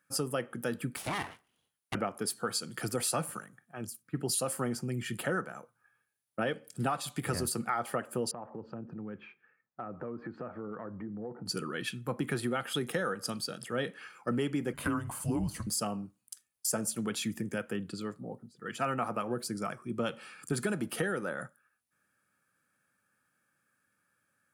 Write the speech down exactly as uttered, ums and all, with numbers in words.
So like that you can't about this person because they're suffering, and people suffering is something you should care about, right? Not just because yeah. of some abstract philosophical sense in which uh, those who suffer are due more consideration, but because you actually care in some sense, right? Or maybe the caring flows from some sense in which you think that they deserve more consideration. I don't know how that works exactly, but there's going to be care there.